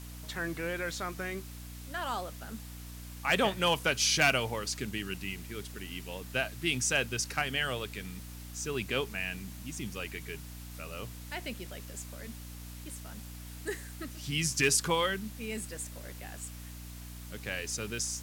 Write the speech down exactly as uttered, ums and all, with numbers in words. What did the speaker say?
turn good or something? Not all of them. I don't know if that Shadow Horse can be redeemed. He looks pretty evil. That being said, this Chimera-looking silly goat man, he seems like a good fellow. I think he'd like Discord. He's fun. He's Discord? He is Discord, yes. Okay, so this